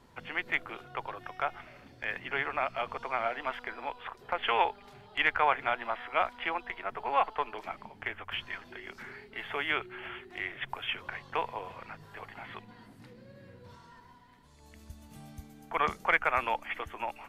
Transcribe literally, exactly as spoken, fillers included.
落ち見ていくところとか、えー、いろいろなことがありますけれども、多少入れ替わりがありますが、基本的なところはほとんどがこう継続しているという、えー、そういう、えー、執行集会となっております。このこれからの一つの